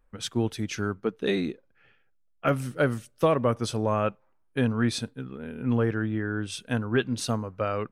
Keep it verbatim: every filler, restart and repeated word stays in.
I'm a school teacher, but they, I've I've thought about this a lot in recent, in later years, and written some about